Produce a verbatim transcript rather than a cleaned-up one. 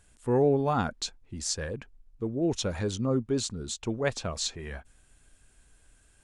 For all that, he said, the water has no business to wet us here.